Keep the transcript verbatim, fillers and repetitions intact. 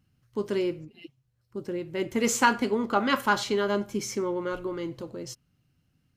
Potrebbe, potrebbe. È interessante, comunque a me affascina tantissimo come argomento questo.